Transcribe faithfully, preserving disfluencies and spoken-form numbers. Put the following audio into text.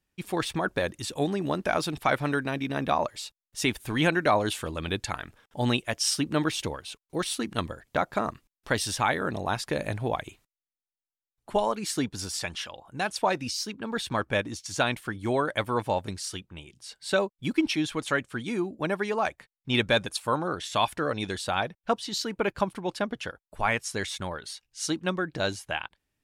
T four smart bed is only one thousand five hundred ninety-nine dollars. Save three hundred dollars for a limited time, only at Sleep Number stores or sleep number dot com. Prices higher in Alaska and Hawaii. Quality sleep is essential, and that's why the Sleep Number smart bed is designed for your ever-evolving sleep needs. So you can choose what's right for you whenever you like. Need a bed that's firmer or softer on either side? Helps you sleep at a comfortable temperature. Quiets their snores. Sleep Number does that.